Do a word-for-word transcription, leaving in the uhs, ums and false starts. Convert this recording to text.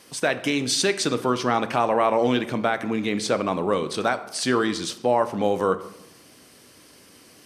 It's that game six in the first round of Colorado, only to come back and win game seven on the road. So that series is far from over.